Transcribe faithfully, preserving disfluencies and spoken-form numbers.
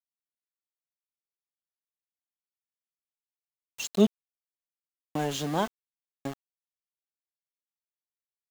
Что моя жена